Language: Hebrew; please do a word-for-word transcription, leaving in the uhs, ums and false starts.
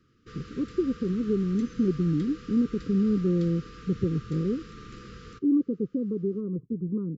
אופציה ראשונה זה מענק מדינה, אם אתה קונה בפריפריה. אם אתה תושב בדירה מספיק זמן